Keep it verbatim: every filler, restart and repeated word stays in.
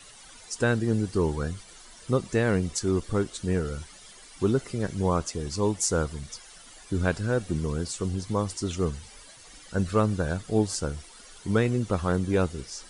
Standing in the doorway, not daring to approach nearer, were looking at Noirtier's old servant, who had heard the noise from his master's room, and Rambert also, remaining behind the others.